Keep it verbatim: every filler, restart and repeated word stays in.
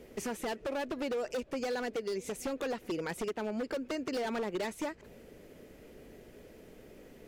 Eso hace harto rato, pero esto ya es la materialización con las firmas, así que estamos muy contentos y le damos las gracias